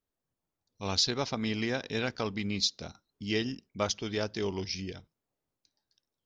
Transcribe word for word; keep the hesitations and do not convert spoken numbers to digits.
La seva família era calvinista i ell va estudiar teologia.